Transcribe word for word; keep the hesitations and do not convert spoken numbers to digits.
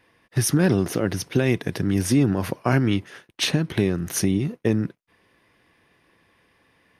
His medals are displayed at the Museum of Army Chaplaincy in